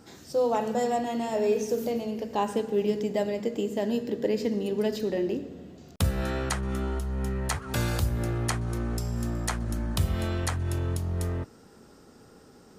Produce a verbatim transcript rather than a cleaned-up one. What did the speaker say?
So one by one అయినా వేస్తుంటే నేను ఇంకా కాసేపు వీడియో తీద్దామని అయితే తీసాను. ఈ ప్రిపరేషన్ మీరు కూడా చూడండి.